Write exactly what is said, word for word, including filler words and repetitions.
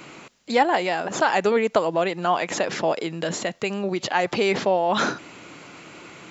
Yeah lah, yeah. So I don't really talk about it now except for in the setting which I pay for.